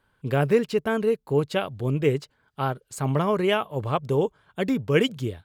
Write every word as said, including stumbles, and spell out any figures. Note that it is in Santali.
ᱜᱟᱫᱮᱞ ᱪᱮᱛᱟᱱ ᱨᱮ ᱠᱳᱪ ᱟᱜ ᱵᱚᱱᱫᱮᱡ ᱟᱨ ᱥᱟᱢᱲᱟᱣ ᱨᱮᱭᱟᱜ ᱚᱵᱷᱟᱵ ᱫᱚ ᱟᱹᱰᱤ ᱵᱟᱹᱲᱤᱡ ᱜᱮᱭᱟ ᱾